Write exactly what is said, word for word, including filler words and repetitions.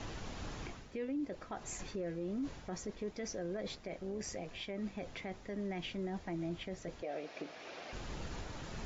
During the court's hearing, prosecutors alleged that Wu's action had threatened national financial security.